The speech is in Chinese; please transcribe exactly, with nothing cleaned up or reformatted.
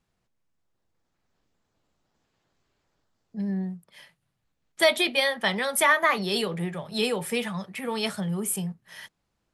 嗯，在这边反正加拿大也有这种，也有非常这种也很流行。